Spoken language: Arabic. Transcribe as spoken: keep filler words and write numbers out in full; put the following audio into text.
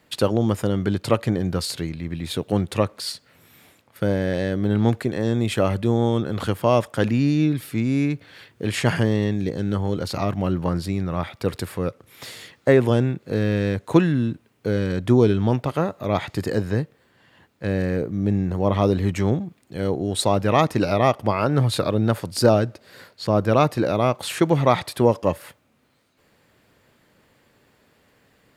يشتغلون مثلا بالتراكن اندستري اللي يسوقون تراكس، فمن الممكن أن يشاهدون انخفاض قليل في الشحن لأنه الأسعار مال البنزين راح ترتفع. أيضا كل دول المنطقة راح تتأذى من وراء هذا الهجوم، وصادرات العراق مع أنه سعر النفط زاد، صادرات العراق شبه راح تتوقف.